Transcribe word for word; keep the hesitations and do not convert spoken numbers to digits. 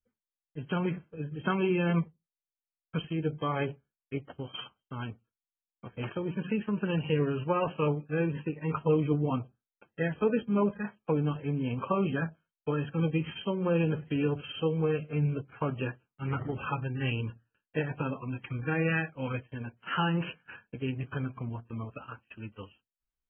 It's only it's only um, preceded by a plus sign. Okay, so we can see something in here as well. So there you see enclosure one. Yeah, so this motor probably not in the enclosure, but it's going to be somewhere in the field, somewhere in the project, and that will have a name. Yeah, it's either on the conveyor or it's in a tank, again, depending on what the motor actually does.